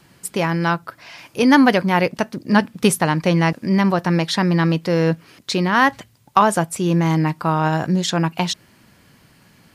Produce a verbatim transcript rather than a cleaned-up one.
Krisztiánnak, én nem vagyok nyári, tehát nagy tisztelem tényleg, nem voltam még semmin, amit ő csinált. Az a címe ennek a műsornak,